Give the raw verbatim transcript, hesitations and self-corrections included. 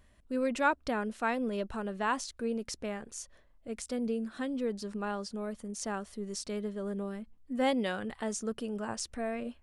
We were dropped down finally upon a vast green expanse, extending hundreds of miles north and south through the state of Illinois, then known as Looking Glass Prairie.